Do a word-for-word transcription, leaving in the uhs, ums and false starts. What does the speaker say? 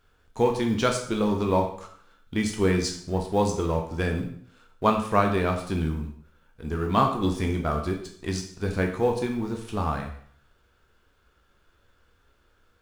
Caught him just below the lock, leastways what was the lock then, one Friday afternoon, and the remarkable thing about it is that I caught him with a fly.